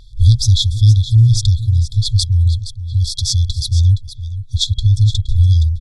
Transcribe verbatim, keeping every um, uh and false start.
Perhaps I should feel the curious deftness Christmas morning was to say to his mother that she told him to play on.